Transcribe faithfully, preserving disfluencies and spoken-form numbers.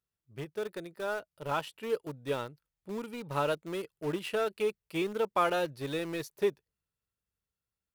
भितरकनिका राष्ट्रीय उद्यान पूर्वी भारत में ओडिशा के केंद्रपाड़ा जिले में स्थित